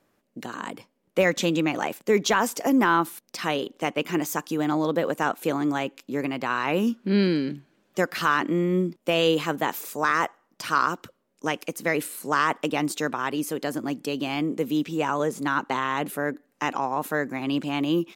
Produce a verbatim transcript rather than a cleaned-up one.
God. They're changing my life. They're just enough tight that they kind of suck you in a little bit without feeling like you're going to die. Mm. They're cotton. They have that flat top. Like it's very flat against your body so it doesn't like dig in. The V P L is not bad for at all for a granny panty.